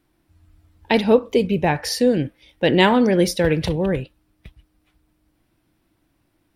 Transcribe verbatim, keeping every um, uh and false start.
I'd hoped they'd be back soon, but now I'm really starting to worry.